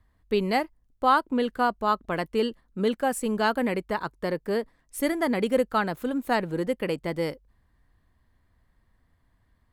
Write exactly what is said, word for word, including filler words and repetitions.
பின்னர் பாக் மில்கா பாக் படத்தில் மில்கா சிங்காக நடித்த அக்தருக்கு சிறந்த நடிகருக்கான ஃபிலிம்பேர் விருது கிடைத்தது.